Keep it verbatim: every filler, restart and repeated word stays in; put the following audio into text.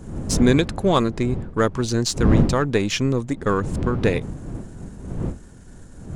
This minute quantity represents the retardation of the Earth per day.